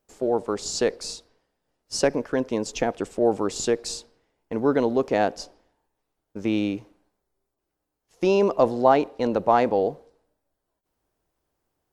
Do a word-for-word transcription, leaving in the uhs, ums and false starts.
four, verse six. Second Corinthians chapter four, verse six. And we're going to look at the theme of light in the Bible